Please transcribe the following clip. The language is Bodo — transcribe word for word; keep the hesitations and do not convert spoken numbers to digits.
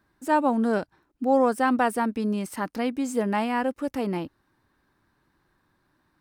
जाबावनो बर' जाम्बा जाम्बिनि सात्राय बिजिरनाय आरो फोथायनाय.